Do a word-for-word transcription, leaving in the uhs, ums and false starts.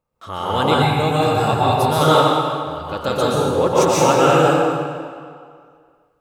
हांव आनी विनोद घरा पावचो ना. म्हाका ताचो बरोच शॉक लागला.